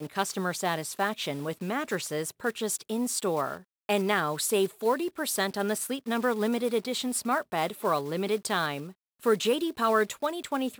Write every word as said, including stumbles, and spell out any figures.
and customer satisfaction with mattresses purchased in-store. And now save forty percent on the Sleep Number limited edition smart bed for a limited time. For J D Power twenty twenty-three